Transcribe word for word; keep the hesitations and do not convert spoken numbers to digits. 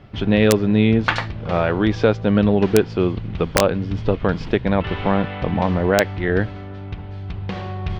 bunch of nails in these. Uh, I recessed them in a little bit so the buttons and stuff aren't sticking out the front. I'm on my rack gear.